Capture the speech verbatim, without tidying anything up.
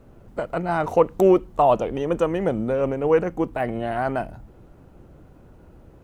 แต่อนาคตกูต่อจากนี้มันจะไม่เหมือนเดิมเลยนะเว้ยถ้ากูแต่งงานอ่ะ